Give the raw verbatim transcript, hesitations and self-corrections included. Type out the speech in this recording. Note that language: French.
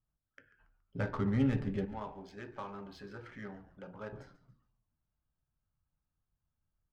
La commune est également arrosée par l'un de ses affluents, la Brette.